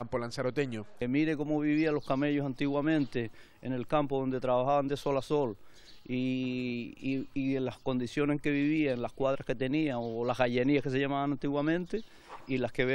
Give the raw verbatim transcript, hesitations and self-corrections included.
campo lanzaroteño. Que mire cómo vivían los camellos antiguamente en el campo, donde trabajaban de sol a sol, y, y, y en las condiciones en que vivían, las cuadras que tenían o las gallinerías que se llamaban antiguamente, y las que